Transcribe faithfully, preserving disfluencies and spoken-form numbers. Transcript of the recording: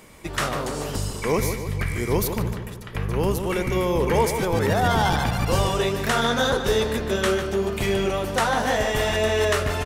रोज ये रोज कौन है? रोज बोले तो रोज फ्लेवर यार। बोरिंग खाना देख कर तू क्यों रोता है?